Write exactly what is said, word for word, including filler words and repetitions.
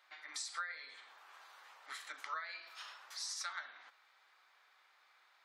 am sprayed with the bright sun.